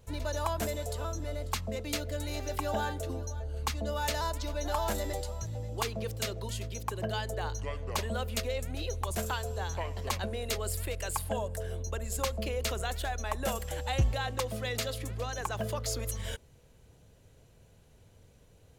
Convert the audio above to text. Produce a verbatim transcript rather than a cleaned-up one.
But a minute, a minute, baby, you can leave if you want to. You know I loved you with no limit. What you give to the goose, you give to the gander. But the love you gave me was panda. I mean, it was fake as fuck, but it's okay, cause I tried my luck. I ain't got no friends, just few brothers I fucks with.